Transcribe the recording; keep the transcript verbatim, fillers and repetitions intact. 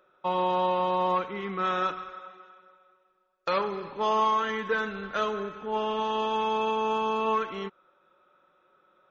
قائما أو قاعدا أو قائما